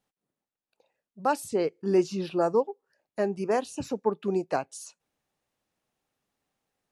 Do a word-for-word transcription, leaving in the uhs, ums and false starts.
Va ser legislador en diverses oportunitats.